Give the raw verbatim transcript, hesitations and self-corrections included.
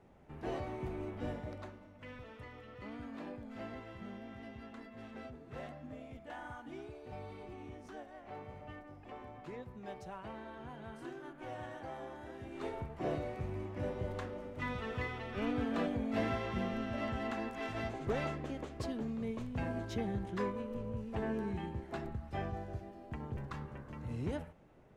Let me down easy. Give me time to get on you, baby. Mm-hmm. Break it to me gently. If